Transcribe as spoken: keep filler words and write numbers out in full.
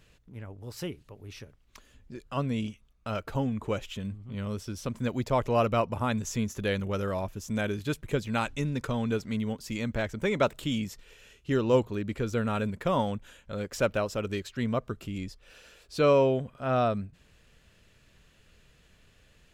you know, we'll see, but we should. On the uh, cone question, mm-hmm. you know, this is something that we talked a lot about behind the scenes today in the weather office, and that is just because you're not in the cone doesn't mean you won't see impacts. I'm thinking about the Keys here locally because they're not in the cone, uh, except outside of the extreme upper Keys. So, um,